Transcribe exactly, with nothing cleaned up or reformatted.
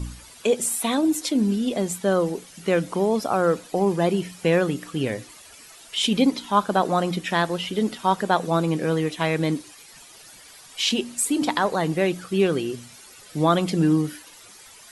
It sounds to me as though their goals are already fairly clear. She didn't talk about wanting to travel. She didn't talk about wanting an early retirement. She seemed to outline very clearly wanting to move